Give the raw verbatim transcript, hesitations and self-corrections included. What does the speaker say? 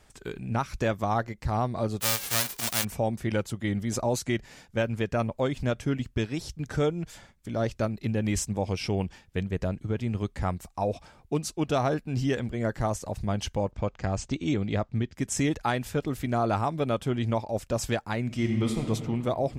äh, nach der Waage kam. Also da scheint es um einen Formfehler zu gehen. Wie es ausgeht, werden wir dann euch natürlich berichten können. Vielleicht dann in der nächsten Woche schon, wenn wir dann über den Rückkampf auch uns unterhalten hier im Ringercast auf meinsportpodcast punkt de. Und ihr habt mitgezählt, ein Viertelfinale haben wir natürlich noch, auf das wir eingehen müssen. Das tun wir auch